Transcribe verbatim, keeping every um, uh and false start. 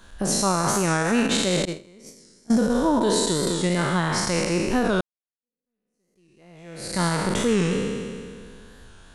as far as the eye reached it, and the beholder stood in a high stately pebble sky between.